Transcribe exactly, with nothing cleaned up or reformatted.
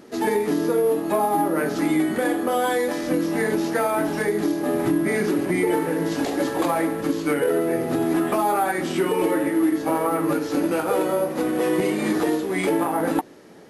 Stay so far as he met my sister Scarface. His appearance is quite disturbing, but I assure you he's harmless enough. He's a sweetheart.